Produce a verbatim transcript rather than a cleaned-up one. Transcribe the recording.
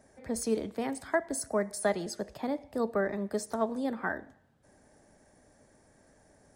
pursued advanced harpsichord studies with Kenneth Gilbert and Gustav Leonhardt.